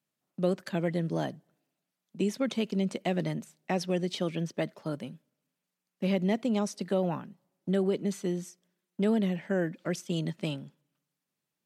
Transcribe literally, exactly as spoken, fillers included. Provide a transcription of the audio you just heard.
both covered in blood. These were taken into evidence, as were the children's bedclothing. They had nothing else to go on, no witnesses, no one had heard or seen a thing.